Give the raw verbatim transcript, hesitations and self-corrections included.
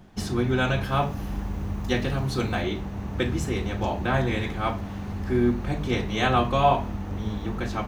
สวยอยู่แล้วนะครับอยากจะทำส่วนไหนเป็นพิเศษเนี่ยบอกได้เลยนะครับคือแพ็กเกจนี้เราก็มียกกระชับ